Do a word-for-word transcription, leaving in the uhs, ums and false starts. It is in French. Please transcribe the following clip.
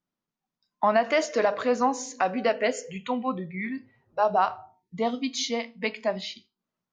En atteste la présence à Budapest du tombeau de Gül Baba d'Ervicse Bektashi.